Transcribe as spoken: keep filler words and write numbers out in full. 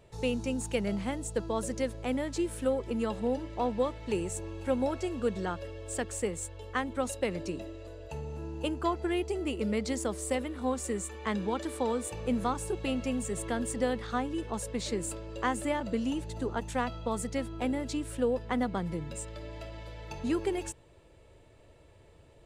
Paintings can enhance the positive energy flow in your home or workplace, promoting good luck, success, and prosperity. Incorporating the images of seven horses and waterfalls in Vastu paintings is considered highly auspicious, as they are believed to attract positive energy flow and abundance. You can expect